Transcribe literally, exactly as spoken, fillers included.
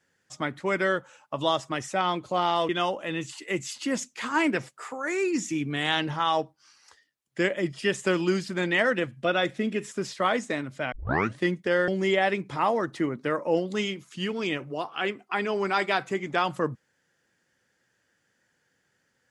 my Twitter. I've lost my SoundCloud, you know, and it's, it's just kind of crazy, man, how they're, it's just, they're losing the narrative, but I think it's the Streisand effect. I think they're only adding power to it. They're only fueling it. Well, I, I know when I got taken down for